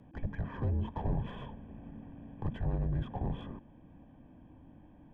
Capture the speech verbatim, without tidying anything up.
Keep your friends close, but your enemies closer.